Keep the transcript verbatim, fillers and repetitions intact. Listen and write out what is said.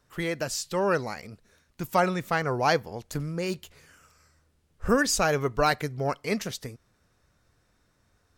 create that storyline to finally find a rival to make her side of a bracket more interesting.